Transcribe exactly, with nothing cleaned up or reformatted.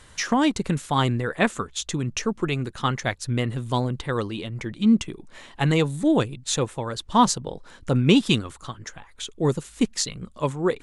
try to confine their efforts to interpreting the contracts men have voluntarily entered into, and they avoid, so far as possible, the making of contracts or the fixing of rates.